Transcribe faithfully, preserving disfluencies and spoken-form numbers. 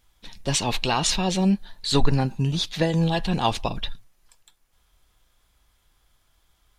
das auf Glasfasern, sogenannten Lichtwellenleitern, aufbaut.